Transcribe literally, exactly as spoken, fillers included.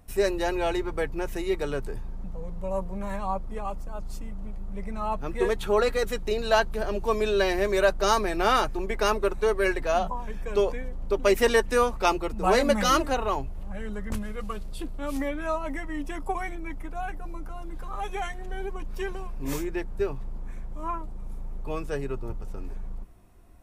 से अनजान गाड़ी पे बैठना सही है गलत है? बहुत बड़ा गुनाह है, आपकी हाथ से आज सीख मिली, लेकिन आप हम तुम्हें छोड़े कैसे? तीन लाख हमको मिल रहे हैं, मेरा काम है ना, तुम भी काम करते हो बेल्ट का, तो तो पैसे लेते हो, काम करते हो, वही मैं काम कर रहा हूँ। लेकिन मेरे बच्चे, मेरे आगे पीछे कोई नहीं, किराए का मकान, कहाँ जाएंगे मेरे बच्चे लोग? मूवी देखते हो? हाँ। कौन सा हीरो तुम्हें पसंद है?